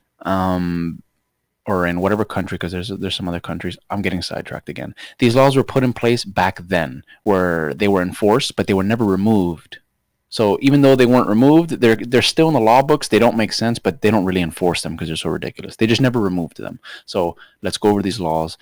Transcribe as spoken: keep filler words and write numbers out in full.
um, or in whatever country, because there's there's some other countries. I'm getting sidetracked again. These laws were put in place back then, where they were enforced, but they were never removed. So even though they weren't removed, they're they're still in the law books. They don't make sense, but they don't really enforce them because they're so ridiculous. They just never removed them. So let's go over these laws